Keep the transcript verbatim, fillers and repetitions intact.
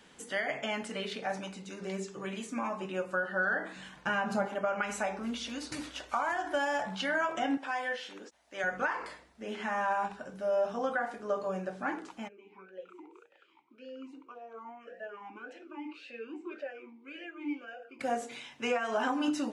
And today she asked me to do this really small video for her, um, talking about my cycling shoes, which are the Giro Empire shoes. They are black, they have the holographic logo in the front, and they have laces. These are the mountain bike shoes, which I really really love because they allow me to